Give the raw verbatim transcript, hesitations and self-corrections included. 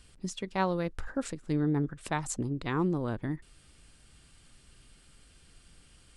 Mister Galloway perfectly remembered fastening down the letter.